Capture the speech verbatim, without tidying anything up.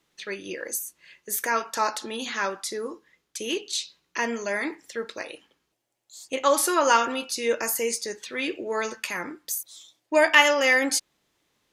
three years. Scout taught me how to teach and learn through play. It also allowed me to assist to three world camps where I learned